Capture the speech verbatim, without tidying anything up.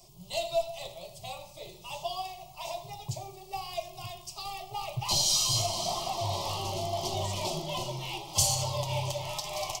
Never ever tell fib. My boy, I have never told a lie in my entire life.